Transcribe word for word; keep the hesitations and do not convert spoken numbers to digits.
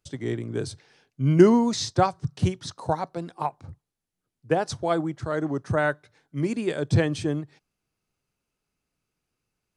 investigating this. New stuff keeps cropping up. That's why we try to attract media attention.